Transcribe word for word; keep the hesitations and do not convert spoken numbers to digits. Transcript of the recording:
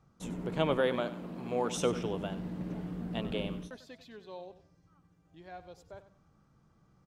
It's become a very much more social event, and games. You're six years old. You have a spec.